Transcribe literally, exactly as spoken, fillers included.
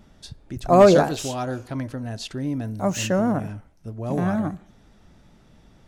between oh, the surface yes. water coming from that stream and, oh, and sure. the, uh, the well yeah. water.